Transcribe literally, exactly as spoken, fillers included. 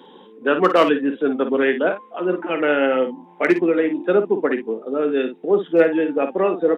dermatologist என்ற முறையில் அதற்கான படிப்புகளையும் சிறப்பு படிப்பு, அதாவது போஸ்ட் கிராஜுவேட்டுக்கு அப்புறம் சிறப்பு